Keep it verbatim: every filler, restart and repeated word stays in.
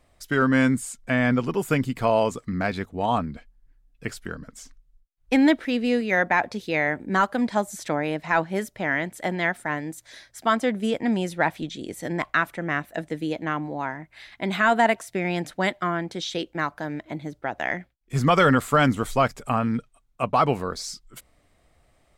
experiments and a little thing he calls magic wand experiments. In the preview you're about to hear, Malcolm tells the story of how his parents and their friends sponsored Vietnamese refugees in the aftermath of the Vietnam War, and how that experience went on to shape Malcolm and his brother. His mother and her friends reflect on a Bible verse.